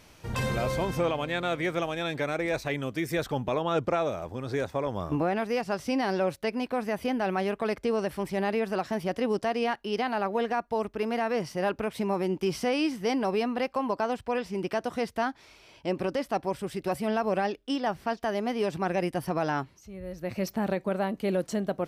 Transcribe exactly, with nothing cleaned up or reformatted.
Las once de la mañana, diez de la mañana en Canarias, hay noticias con Paloma de Prada. Buenos días, Paloma. Buenos días, Alsina. Los técnicos de Hacienda, el mayor colectivo de funcionarios de la agencia tributaria, irán a la huelga por primera vez. Será el próximo veintiséis de noviembre, convocados por el sindicato Gesta en protesta por su situación laboral y la falta de medios. Margarita Zavala. Sí, desde Gesta recuerdan que el ochenta por ciento